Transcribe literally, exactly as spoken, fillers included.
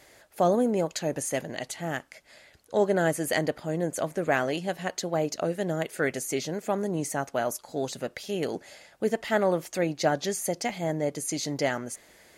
Following the October seventh attack, organisers and opponents of the rally have had to wait overnight for a decision from the New South Wales Court of Appeal, with a panel of three judges set to hand their decision down.